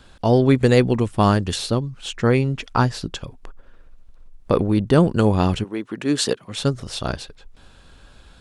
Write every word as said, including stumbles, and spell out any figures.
All we've been able to find is some strange isotope, but we don't know how to reproduce it or synthesize it.